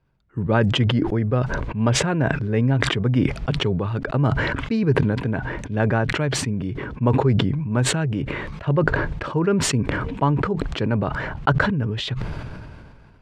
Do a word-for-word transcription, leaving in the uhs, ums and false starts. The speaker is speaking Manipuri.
ꯔꯥꯖ꯭ꯌꯒꯤ ꯑꯣꯏꯕ ꯃꯁꯥꯅ ꯂꯩꯉꯥꯛꯆꯕꯒꯤ ꯑꯆꯧꯕ ꯍꯛ ꯑꯃ ꯄꯤꯕꯇ ꯅꯠꯇꯅ ꯅꯥꯒꯥ ꯇ꯭ꯔꯥꯏꯕꯁꯤꯡꯒꯤ ꯃꯈꯣꯏꯒꯤ ꯃꯁꯥꯒꯤ ꯊꯕꯛ ꯊꯧꯔꯝꯁꯤꯡ ꯄꯥꯡꯊꯣꯛꯆꯅꯕ ꯑꯈꯟꯅꯕ ꯁꯛ